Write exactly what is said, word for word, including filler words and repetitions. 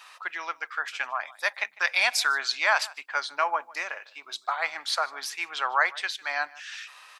Could you live the Christian life? That could, the answer is yes, because Noah did it. He was by himself. He was, he was a righteous man.